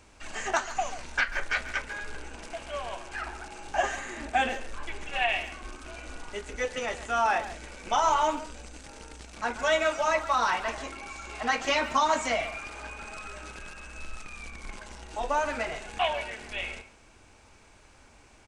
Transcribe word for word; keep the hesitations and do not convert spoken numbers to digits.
It's a good thing I saw it. Mom! I'm playing on Wi-Fi and I can't, and I can't pause it. Hold on a minute. Oh, in your face.